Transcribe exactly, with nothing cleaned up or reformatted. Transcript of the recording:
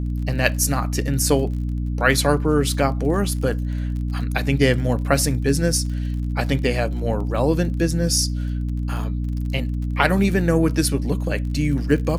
And that's not to insult Bryce Harper or Scott Boras, but um, I think they have more pressing business. I think they have more relevant business. Um, and I don't even know what this would look like. Do you rip up